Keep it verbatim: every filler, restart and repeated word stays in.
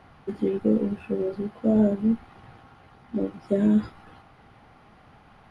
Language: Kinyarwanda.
hakurikijwe ubushobozi bwabo mu bya